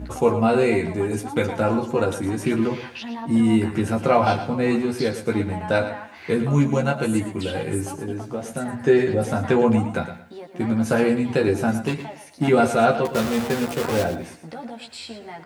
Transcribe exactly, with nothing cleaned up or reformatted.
forma de, de despertarlos, por así decirlo, y empieza a trabajar con ellos y a experimentar. Es muy buena película, es, es bastante, bastante bonita, tiene un mensaje bien interesante y basada totalmente en hechos reales.